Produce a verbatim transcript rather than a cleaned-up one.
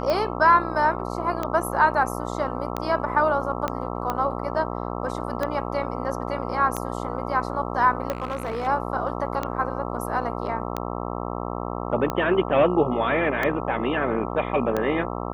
ايه، بعمل بعملش حاجه بس قاعده على السوشيال ميديا، بحاول اظبط لي القناه وكده، واشوف الدنيا بتعمل الناس بتعمل ايه على السوشيال ميديا عشان ابدا اعمل لي قناه زيها. فقلت اكلم حضرتك واسالك يعني. طب انت عندك توجه معين عايزه تعمليه عن الصحه البدنيه؟